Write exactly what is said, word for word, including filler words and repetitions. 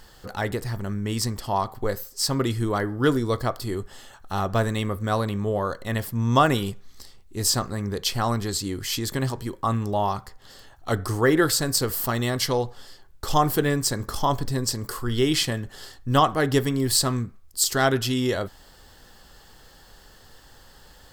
I get to have an amazing talk with somebody who I really look up to uh, by the name of Melanie Moore. And if money is something that challenges you, she's going to help you unlock a greater sense of financial confidence and competence and creation, not by giving you some strategy of